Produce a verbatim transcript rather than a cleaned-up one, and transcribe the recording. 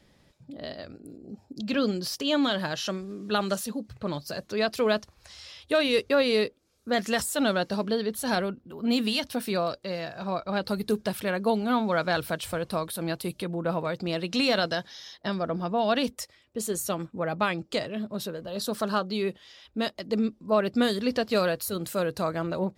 eh, grundstenar här som blandas ihop på något sätt. Och jag tror att jag är ju, jag är ju väldigt ledsen över att det har blivit så här. Och, och ni vet varför jag eh, har, har tagit upp det flera gånger om våra välfärdsföretag som jag tycker borde ha varit mer reglerade än vad de har varit. Precis som våra banker och så vidare. I så fall hade ju det varit möjligt att göra ett sunt företagande och